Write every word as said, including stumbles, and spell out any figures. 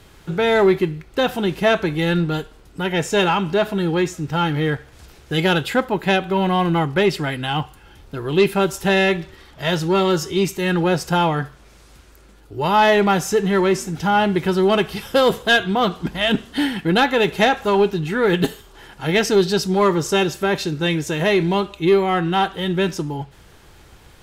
The bear we could definitely cap again, but like I said, I'm definitely wasting time here. They got a triple cap going on in our base right now. The relief hut's tagged, as well as east and west tower. Why am I sitting here wasting time? Because we want to kill that monk, man. We're not going to cap, though, with the druid. I guess it was just more of a satisfaction thing to say, hey, monk, you are not invincible.